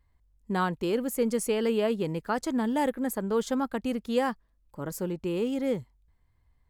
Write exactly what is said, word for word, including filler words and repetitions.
நான் தேர்வு செஞ்ச சேலைய என்னைக்காச்சும் நல்லா இருக்குன்னு சந்தோஷமா கட்டிருக்கியா? கொற சொல்லிட்டே இரு.